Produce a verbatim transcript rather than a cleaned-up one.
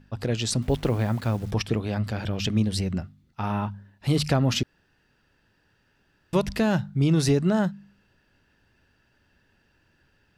Akrát, že som po troch jamkách alebo po štyroch jamkách hral, že mínus jedna. A hneď kamoši. Vodka, mínus jedna?